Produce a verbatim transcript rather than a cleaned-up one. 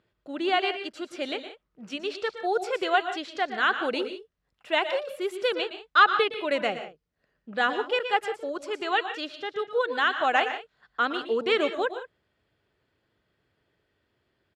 কুরিয়ারের কিছু ছেলে জিনিসটা পৌঁছে দেওয়ার চেষ্টা না করেই ট্র্যাকিং সিস্টেমে আপডেট করে দেয়। গ্রাহকের কাছে পৌঁছে দেওয়ার চেষ্টাটুকু না করায় আমি ওদের ওপর